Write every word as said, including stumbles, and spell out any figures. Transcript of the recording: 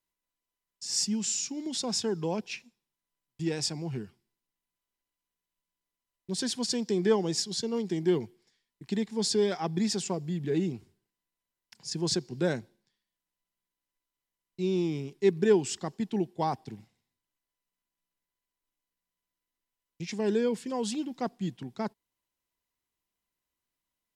se o sumo sacerdote viesse a morrer. Não sei se você entendeu, mas se você não entendeu, eu queria que você abrisse a sua Bíblia aí, se você puder, em Hebreus capítulo quatro. A gente vai ler o finalzinho do capítulo.